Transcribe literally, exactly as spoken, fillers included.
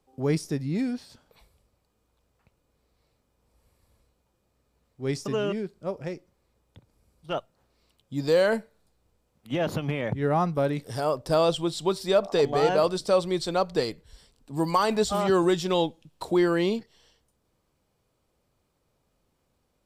Wasted Youth. Wasted Hello. Youth. Oh, hey. What's up? You there? Yes, I'm here. You're on, buddy. Hell, tell us what's what's the update, uh, babe. Eldest tells me it's an update. Remind us uh, of your original query.